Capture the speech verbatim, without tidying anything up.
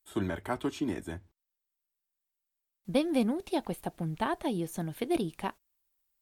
sul mercato cinese. Benvenuti a questa puntata, io sono Federica